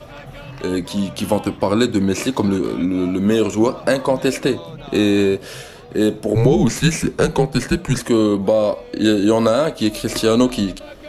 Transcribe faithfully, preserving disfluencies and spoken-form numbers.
euh, qui, qui vont te parler de Messi comme le, le, le meilleur joueur incontesté. Et, et pour moi aussi, c'est incontesté puisque bah il y, y en a un qui est Cristiano qui